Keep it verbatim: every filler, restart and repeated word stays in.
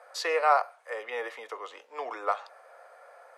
Sera eh, viene definito così, nulla.